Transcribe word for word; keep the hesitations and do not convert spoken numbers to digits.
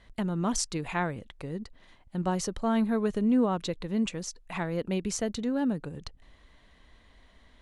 Emma must do Harriet good, and by supplying her with a new object of interest, Harriet may be said to do Emma good.